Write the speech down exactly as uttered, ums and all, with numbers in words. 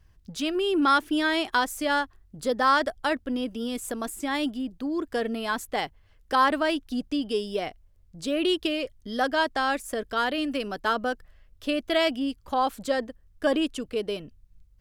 जिमीं माफियाएं आसेआ जैदाद हड़पने दियें समस्याएं गी दूर करने आस्तै कार्रवाई कीती गेई ऐ, जेह्‌ड़ी के लगातार सरकारें दे मताबक खेतरै गी खौफजद करी चुके दे न।